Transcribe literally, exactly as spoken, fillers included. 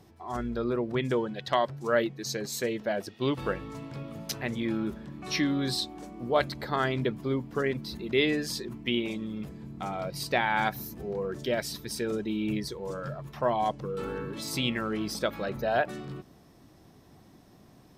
on the little window in the top right that says Save as a Blueprint. And you choose what kind of blueprint it is, being uh, staff or guest facilities or a prop or scenery, stuff like that.